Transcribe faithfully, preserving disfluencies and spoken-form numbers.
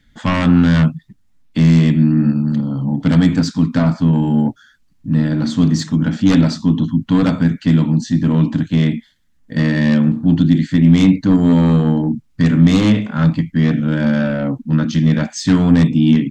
fan e mh, ho veramente ascoltato eh, la sua discografia e l'ascolto tuttora perché lo considero oltre che eh, un punto di riferimento per me, anche per eh, una generazione di